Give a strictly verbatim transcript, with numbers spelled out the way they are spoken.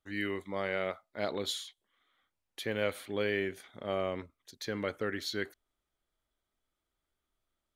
view of my uh, Atlas ten F lathe. Um, it's a ten by thirty-six.